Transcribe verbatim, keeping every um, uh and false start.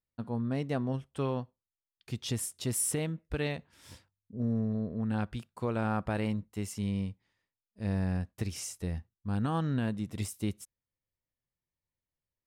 una commedia molto... che c'è, c'è sempre un, una piccola parentesi eh, triste, ma non di tristezza